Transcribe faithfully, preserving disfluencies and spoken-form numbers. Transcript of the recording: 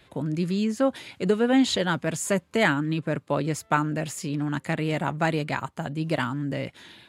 condiviso e dove va in scena per sette anni per poi espandersi in una carriera variegata di grande